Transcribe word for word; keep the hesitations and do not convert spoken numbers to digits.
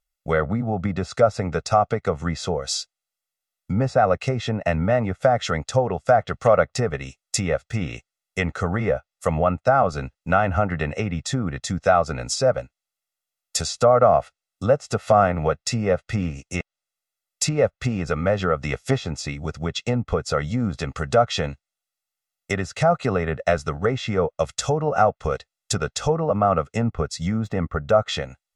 where we will be discussing the topic of resource misallocation and manufacturing total factor productivity, T F P, in Korea from one thousand nine hundred eighty-two to two thousand seven. To start off, let's define what T F P is. T F P is a measure of the efficiency with which inputs are used in production. It is calculated as the ratio of total output to the total amount of inputs used in production,